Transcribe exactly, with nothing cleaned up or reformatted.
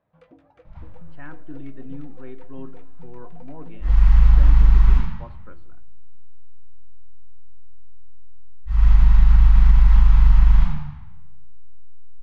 Tap to lead the new grade float for Morgan, Senator Deputy Vice President.